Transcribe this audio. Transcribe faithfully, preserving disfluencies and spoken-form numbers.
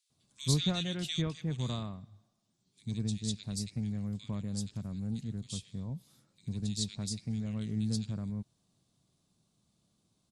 노세아내를 기억해보라. 누구든지 자기 생명을 구하려는 사람은 잃을 것이요 누구든지 자기 생명을 잃는 사람은